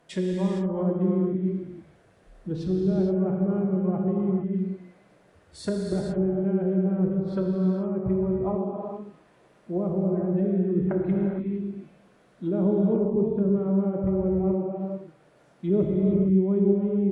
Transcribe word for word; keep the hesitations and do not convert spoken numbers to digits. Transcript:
الشيطان الرجيم. بسم الله الرحمن الرحيم. سبح لله ما في السماوات والأرض وهو العزيز الحكيم. له ملك السماوات والأرض يحيي ويميت